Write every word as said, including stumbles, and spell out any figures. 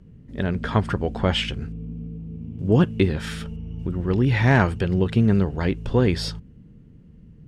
an uncomfortable question. What if we really have been looking in the right place?